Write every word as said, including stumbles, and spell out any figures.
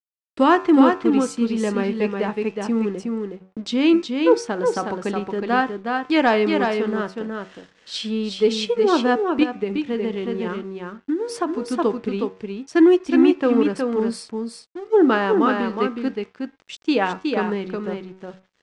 toate mărturisirile mai vechi de afecțiune. Jane, Jane nu s-a lăsat păcălită, dar, dar era emoționată. Și, deși nu avea pic de încredere în ea, nu s-a putut opri să nu-i trimită un răspuns mult mai amabil decât știa că merită.